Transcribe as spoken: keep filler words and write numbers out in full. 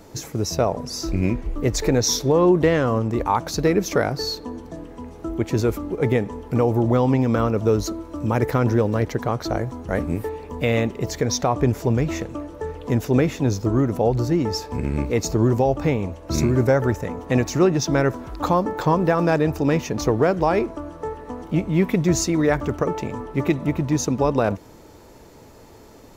for the cells. Mm-hmm. It's going to slow down the oxidative stress, which is, a, again, an overwhelming amount of those mitochondrial nitric oxide, right? Mm-hmm. And it's going to stop inflammation. Inflammation is the root of all disease. Mm-hmm. It's the root of all pain. It's mm-hmm. the root of everything. And it's really just a matter of calm, calm down that inflammation. So red light, you, you could do C-reactive protein. You could, you could do some blood lab.